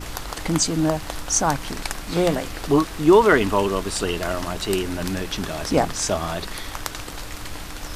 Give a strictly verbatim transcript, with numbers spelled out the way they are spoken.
the consumer psyche, really. Well, you're very involved, obviously, at R M I T in the merchandising yeah. side.